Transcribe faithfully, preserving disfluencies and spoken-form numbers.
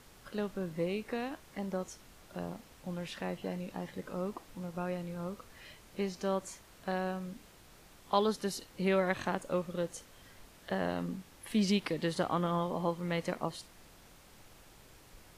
afgelopen weken, en dat uh, onderschrijf jij nu eigenlijk ook, onderbouw jij nu ook, is dat um, alles dus heel erg gaat over het um, fysieke, dus de anderhalve meter afstand